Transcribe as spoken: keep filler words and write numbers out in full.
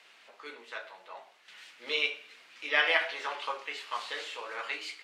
que nous attendons. Mais il alerte les entreprises françaises sur le risque